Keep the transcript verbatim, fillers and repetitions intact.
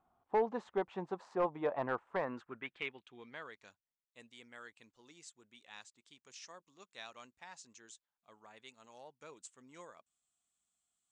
Full descriptions of Sylvia and her friends would be cabled to America, and the American police would be asked to keep a sharp lookout on passengers arriving on all boats from Europe.